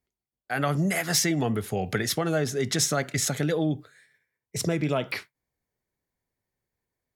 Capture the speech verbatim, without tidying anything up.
and I've never seen one before, but it's one of those, it just like, it's like a little, it's maybe like